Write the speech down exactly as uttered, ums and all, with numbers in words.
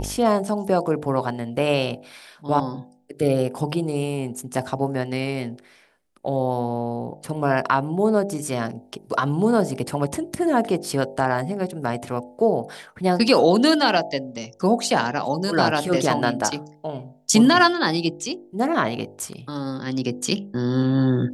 시안 성벽을 보러 갔는데, 와, 어, 네, 거기는 진짜 가보면은, 어, 정말 안 무너지지 않게, 안 무너지게 정말 튼튼하게 지었다라는 생각이 좀 많이 들었고, 그냥, 그게 어느 나라 때인데? 그 혹시 알아? 어느 몰라, 나라 때 기억이 안 성인지? 난다. 어, 진나라는 아니겠지? 나는 아니겠지. 어, 아니겠지? 음.